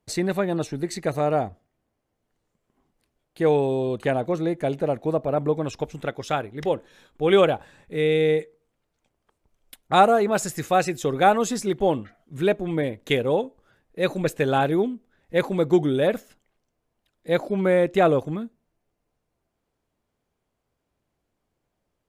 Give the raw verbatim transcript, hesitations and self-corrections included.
σύννεφα για να σου δείξει καθαρά. Και ο Τιανακός λέει καλύτερα αρκούδα παρά μπλόκο να σου κόψουν τρακοσάρι. Λοιπόν, πολύ ωραία. Ε, άρα είμαστε στη φάση της οργάνωσης. Λοιπόν, βλέπουμε καιρό, έχουμε Stellarium, έχουμε Google Earth, έχουμε... Τι άλλο έχουμε?